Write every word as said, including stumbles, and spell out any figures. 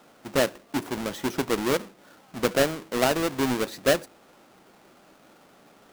Universitat i Formació Superior depèn l'àrea d'universitats